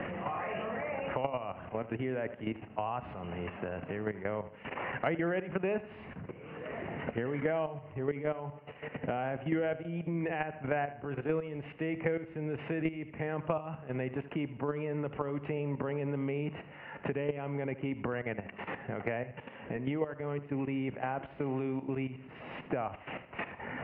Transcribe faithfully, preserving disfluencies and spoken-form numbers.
Oh, love to hear that, Keith. Awesome, he says. Here we go. Are you ready for this? Here we go. Here we go. Uh, if you have eaten at that Brazilian steakhouse in the city, Pampa, and they just keep bringing the protein, bringing the meat, today I'm going to keep bringing it, okay? And you are going to leave absolutely stuffed.